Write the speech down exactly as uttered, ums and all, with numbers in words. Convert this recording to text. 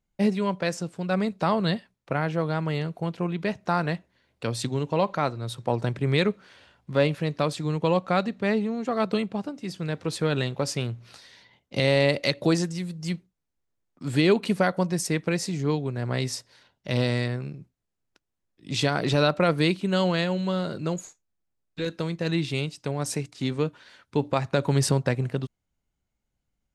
Perde uma peça fundamental, né? Para jogar amanhã contra o Libertad, né? Que é o segundo colocado, né? O São Paulo tá em primeiro, vai enfrentar o segundo colocado e perde um jogador importantíssimo, né? Pro seu elenco, assim. É, é coisa de, de ver o que vai acontecer para esse jogo, né? Mas é, já, já dá para ver que não é uma, não foi tão inteligente, tão assertiva por parte da comissão técnica do